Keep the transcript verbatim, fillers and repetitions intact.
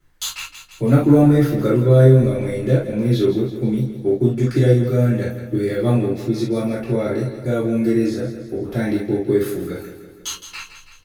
Olunaku lwa mwefuga lubaayo nga mwenda omwezi ogw'ekkumi okujjukira Uganda lwe yava mu bufuzi bw'amatwale ga Bungereza okutandika okwefuga.